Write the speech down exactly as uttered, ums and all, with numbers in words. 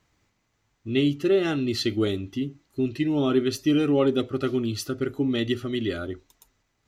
Nei tre anni seguenti continuò a rivestire ruoli da protagonista per commedie familiari.